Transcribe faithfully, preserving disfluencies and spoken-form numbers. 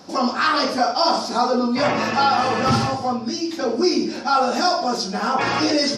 from I to us, hallelujah, uh, from me to we, uh, help us now. It is